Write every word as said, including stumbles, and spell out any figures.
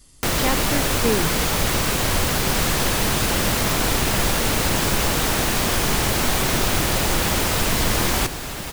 Chapter two.